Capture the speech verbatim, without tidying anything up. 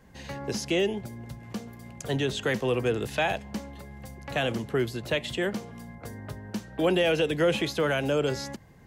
the skin and just scrape a little bit of the fat. Kind of improves the texture. One day I was at the grocery store and I noticed